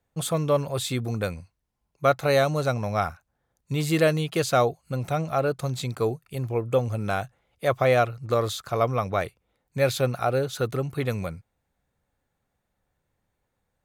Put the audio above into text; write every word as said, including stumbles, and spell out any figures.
चन्दन असि बुंदों, बाथ्राया मोजां नङा, निजिरानि केसआव नोंथां आरो धनसिंखौ इनभल्भ दं होन्ना एफ आइ आर दर्ज खालामलांबाय, नेर्सोन आरो सोद्रोम फैदोंमोन।